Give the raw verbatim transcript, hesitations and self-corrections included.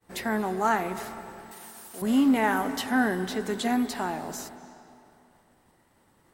eternal life, we now turn to the Gentiles.